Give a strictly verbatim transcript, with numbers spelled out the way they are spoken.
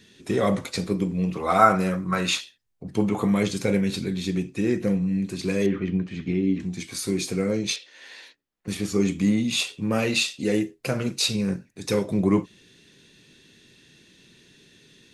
Tem, óbvio que tinha todo mundo lá, né? Mas o público é majoritariamente L G B T, então muitas lésbicas, muitos gays, muitas pessoas trans, muitas pessoas bis, mas e aí também tinha, eu estava com um grupo